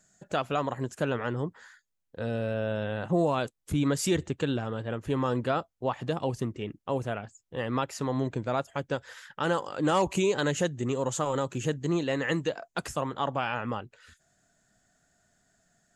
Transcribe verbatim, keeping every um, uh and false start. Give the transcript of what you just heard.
أفلام راح نتكلم عنهم. أه هو في مسيرته كلها مثلا في مانجا واحدة أو ثنتين أو ثلاث، يعني ماكسيموم ممكن ثلاث. حتى أنا ناوكي أنا شدني أوروساوا ناوكي شدني لأن عنده أكثر من أربع أعمال.